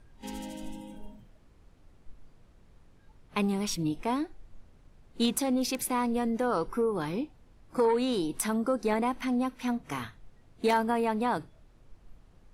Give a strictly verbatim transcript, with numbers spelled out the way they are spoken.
안녕하십니까? 이천이십사학년도 구월 고이 전국연합학력평가 영어 영역